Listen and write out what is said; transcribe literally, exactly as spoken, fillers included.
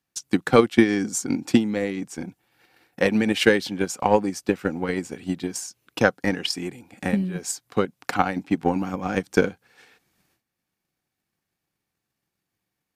through coaches and teammates and administration, just all these different ways that he just kept interceding and mm. just put kind people in my life to